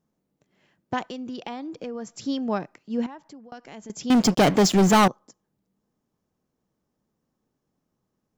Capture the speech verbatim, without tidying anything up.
But in the end, it was teamwork. You have to work as a team to get this result.